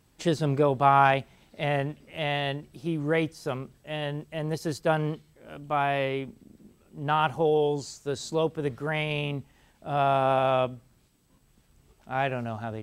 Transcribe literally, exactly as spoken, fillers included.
Chisholm go by, and and he rates them, and and this is done by knot holes, the slope of the grain. Uh, I don't know how they